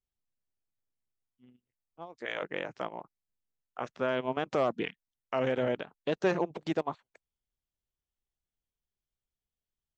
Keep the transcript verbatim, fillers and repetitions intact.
Mm, Ok, ok, ya estamos. Hasta el momento va bien. A ver, a ver. Este es un poquito más.